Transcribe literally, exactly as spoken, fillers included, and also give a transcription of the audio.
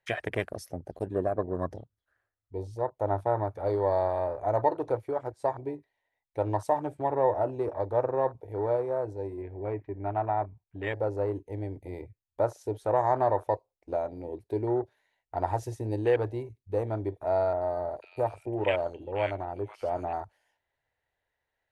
مفيش احتكاك اصلا، انت كل لعبك بمضرب. بالظبط انا فاهمك ايوه. انا برضو كان في واحد صاحبي كان نصحني في مره وقال لي اجرب هوايه زي هوايه ان انا العب لعبه زي الام ام اي، بس بصراحه انا رفضت لان قلت له انا حاسس ان اللعبه دي دايما بيبقى فيها خطوره، يعني اللي هو انا معلش انا